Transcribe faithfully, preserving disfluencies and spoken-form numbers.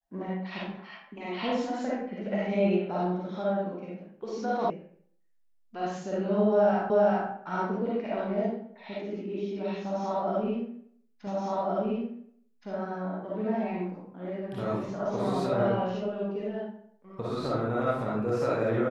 ما تح يعني حاسس نفسك هتبقى تايه بعد ما تتخرج وكده. بُص ده طبيعي، بس اللي هو هو عندكم كأولاد حتّة الجيش دي باحسّها صعبة أوي، صعبة أوي، فربنا يعينكم، غير إن أنتم أنا لسه أصلًا هتدخّلوا خصوصا على شغل وكده. إمم. خصوصا ان انا في هندسه تقريبا